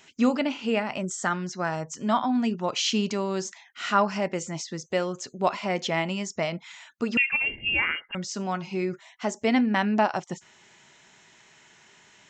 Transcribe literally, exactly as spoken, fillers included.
You're going to hear in Sam's words not only what she does, how her business was built, what her journey has been, but you're going to hear from someone who has been a member of the